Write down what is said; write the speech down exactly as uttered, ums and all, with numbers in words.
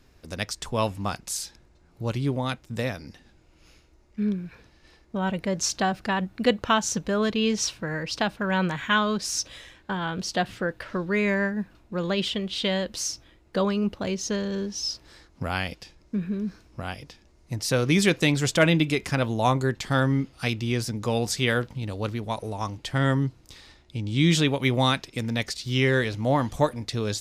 the next twelve months. What do you want then? Mm, a lot of good stuff. Got good possibilities for stuff around the house, um, stuff for career, relationships, going places. Right. Mm-hmm. Right. And so these are things we're starting to get kind of longer term ideas and goals here. You know, what do we want long term? And usually what we want in the next year is more important to us